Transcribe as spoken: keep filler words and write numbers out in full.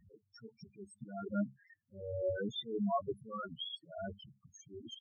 çok çok eskilerden e, şey muhabbeti varmış, erkek kuşuyoruz.